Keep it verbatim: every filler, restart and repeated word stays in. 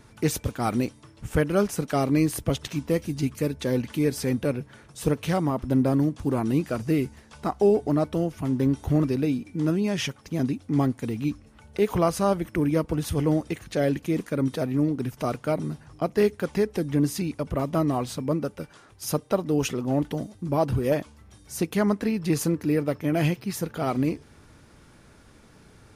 ਇਸ ਪ੍ਰਕਾਰ ਨੇ। ਫੈਡਰਲ ਸਰਕਾਰ ਨੇ ਸਪਸ਼ਟ ਕੀਤਾ ਕਿ ਜੇਕਰ ਚਾਈਲਡ ਕੇਅਰ ਸੈਂਟਰ ਸੁਰੱਖਿਆ ਮਾਪਦੰਡਾਂ ਨੂੰ ਪੂਰਾ ਨਹੀਂ ਕਰਦੇ ਤਾਂ ਉਹ ਉਹਨਾਂ ਤੋਂ ਫੰਡਿੰਗ ਖੋਹਣ ਦੇ ਲਈ ਨਵੀਆਂ ਸ਼ਕਤੀਆਂ ਦੀ ਮੰਗ ਕਰੇਗੀ। ਇਹ ਖੁਲਾਸਾ ਵਿਕਟੋਰੀਆ ਪੁਲਿਸ ਵੱਲੋਂ ਇੱਕ ਚਾਈਲਡ ਕੇਅਰ ਕਰਮਚਾਰੀ ਨੂੰ ਗ੍ਰਿਫਤਾਰ ਕਰਨ ਅਤੇ ਕਥਿਤ ਜਿਣਸੀ ਅਪਰਾਧਾਂ ਨਾਲ ਸੰਬੰਧਿਤ ਸੱਤਰ ਦੋਸ਼ ਲਗਾਉਣ ਤੋਂ ਬਾਅਦ ਹੋਇਆ ਹੈ। ਸਿੱਖਿਆ ਮੰਤਰੀ ਜੇਸਨ ਕਲੇਅਰ ਦਾ ਕਹਿਣਾ ਹੈ ਕਿ ਸਰਕਾਰ ਨੇ